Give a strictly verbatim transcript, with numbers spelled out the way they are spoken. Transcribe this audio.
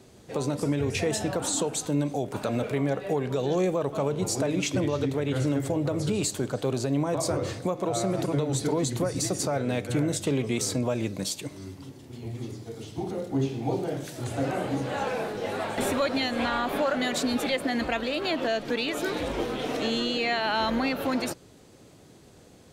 Познакомили участников с собственным опытом. Например, Ольга Лоева руководит столичным благотворительным фондом «Действуй», который занимается вопросами трудоустройства и социальной активности людей с инвалидностью. Сегодня на форуме очень интересное направление – это туризм. И мы в фонде